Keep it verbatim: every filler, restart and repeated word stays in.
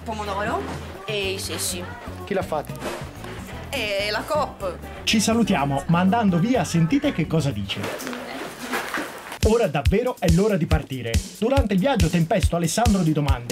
Pomodoro e i sessi. Chi l'ha fatto? E la Coop. Ci salutiamo, ma andando via sentite che cosa dice. Ora davvero è l'ora di partire. Durante il viaggio tempesto Alessandro di domande.